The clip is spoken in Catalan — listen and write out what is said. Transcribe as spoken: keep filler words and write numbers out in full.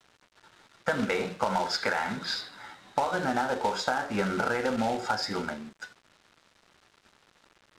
També, com els crancs, poden anar de costat i enrere molt fàcilment.